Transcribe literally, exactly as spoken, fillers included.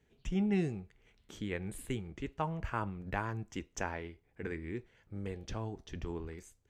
ที่หนึ่งเขียนสิ่งที่ต้องทำด้านจิตใจหรือ mental to do list